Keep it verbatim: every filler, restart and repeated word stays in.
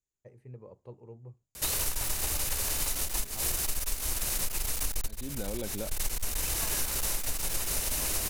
خايفين نبقى ابطال اوروبا. اكيد لا اقول لك لا.